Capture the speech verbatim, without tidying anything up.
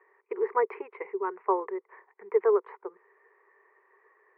It was my teacher who unfolded and developed them.